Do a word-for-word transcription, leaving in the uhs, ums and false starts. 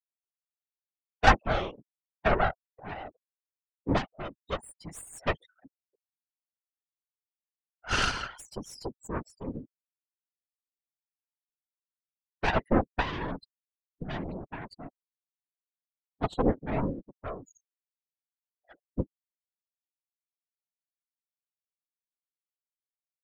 It's just so It's just exhausting. I feel bad writing about it. I should have written because